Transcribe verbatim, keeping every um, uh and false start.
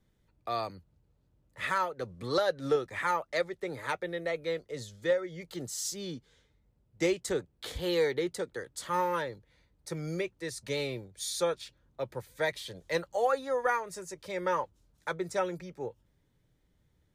um, how the blood looked, how everything happened in that game is very, you can see they took care. They took their time to make this game such a perfection. And all year round since it came out, I've been telling people,